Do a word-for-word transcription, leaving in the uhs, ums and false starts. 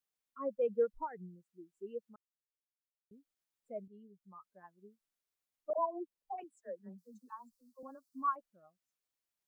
I beg your pardon, Miss Lucy, if my said he with mock gravity, but I am quite certain that you're asking for one of my curls.